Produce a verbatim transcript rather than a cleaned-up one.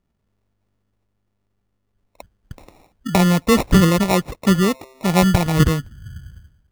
Baina testu ulergaitz horiek egon badaude.